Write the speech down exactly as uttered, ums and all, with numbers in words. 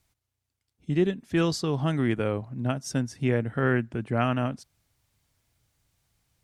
He didn't feel so hungry, though, not since he had heard the drown-out